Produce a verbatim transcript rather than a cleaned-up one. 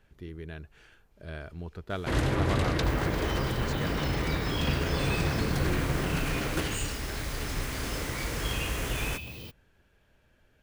tiivinen, mutta tällä hetkellä varaudutaan.